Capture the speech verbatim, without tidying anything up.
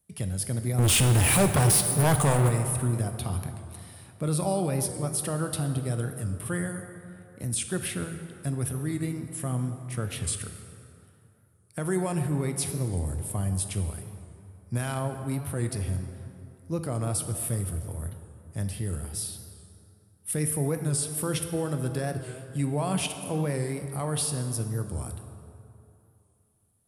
is going to be on the show to help us walk our way through that topic. But as always, let's start our time together in prayer, in scripture, and with a reading from church history. Everyone who waits for the Lord finds joy. Now we pray to him, look on us with favor, Lord, and hear us. Faithful witness, firstborn of the dead, you washed away our sins in your blood.